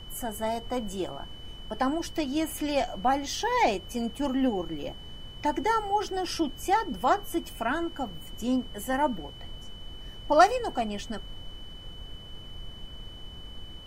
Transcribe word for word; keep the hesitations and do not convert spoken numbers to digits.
за это дело. Потому что если большая тинтюрлюрли, тогда можно, шутя, двадцать франков в день заработать. Половину, конечно,